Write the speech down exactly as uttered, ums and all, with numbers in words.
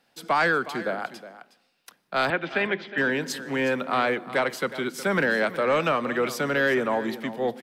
aspire to that. I had the same experience when I got accepted at seminary. I thought, oh no, I'm going to go to seminary and all these people